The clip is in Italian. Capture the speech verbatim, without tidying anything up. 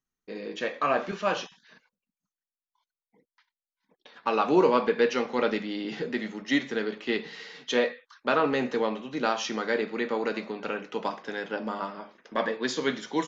Eh, cioè, allora, è più facile. Al lavoro, vabbè, peggio ancora devi, devi fuggirtene perché, cioè, banalmente quando tu ti lasci magari hai pure paura di incontrare il tuo partner, ma vabbè, questo per il discorso